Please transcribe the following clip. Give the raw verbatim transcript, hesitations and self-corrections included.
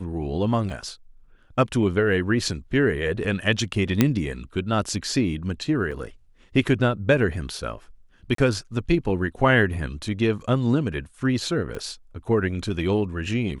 rule among us. Up to a very recent period, an educated Indian could not succeed materially. He could not better himself, because the people required him to give unlimited free service according to the old regime.